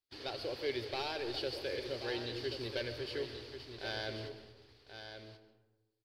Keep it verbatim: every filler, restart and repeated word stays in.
That sort of food is bad, it's just that it's not very nutritionally beneficial. Um, um,